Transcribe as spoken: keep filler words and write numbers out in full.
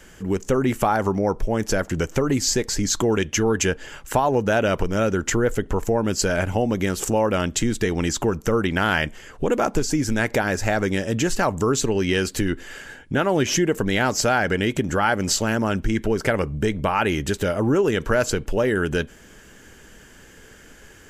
with thirty-five or more points after the thirty-six he scored at Georgia. Followed that up with another terrific performance at home against Florida on Tuesday when he scored thirty-nine. What about the season that guy is having and just how versatile he is to not only shoot it from the outside, but he can drive and slam on people. He's kind of a big body, just a, a really impressive player that